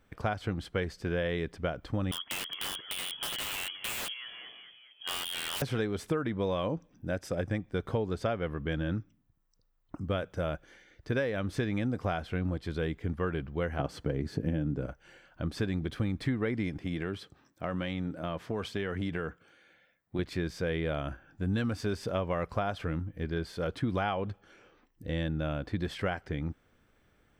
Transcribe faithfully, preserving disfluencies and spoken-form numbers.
classroom space today, it's about twenty. Yesterday was thirty below. That's, I think, the coldest I've ever been in. But uh, today I'm sitting in the classroom, which is a converted warehouse space, and uh, I'm sitting between two radiant heaters. Our main uh, forced air heater, which is a uh, the nemesis of our classroom. It is uh, too loud and uh, too distracting.